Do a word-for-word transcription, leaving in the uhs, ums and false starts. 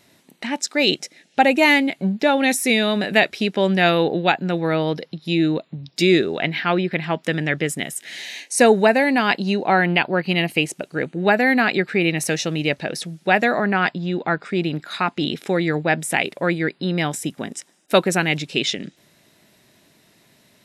That's great. But again, don't assume that people know what in the world you do and how you can help them in their business. So whether or not you are networking in a Facebook group, whether or not you're creating a social media post, whether or not you are creating copy for your website or your email sequence, focus on education.